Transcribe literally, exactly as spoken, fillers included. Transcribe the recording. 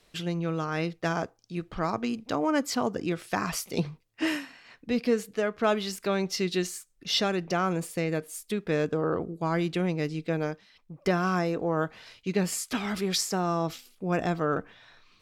in your life that you probably don't want to tell that you're fasting because they're probably just going to just shut it down and say that's stupid, or why are you doing it? You're going to die, or you're going to starve yourself, whatever.